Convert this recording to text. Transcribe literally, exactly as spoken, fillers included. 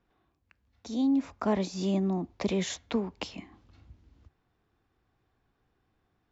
кинь в корзину три штуки